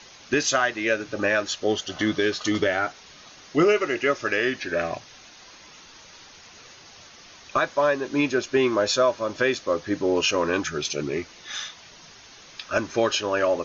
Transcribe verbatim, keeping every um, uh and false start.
This idea that the man's supposed to do this, do that. We live in a different age now. I find that me just being myself on Facebook, people will show an interest in me. Unfortunately, all the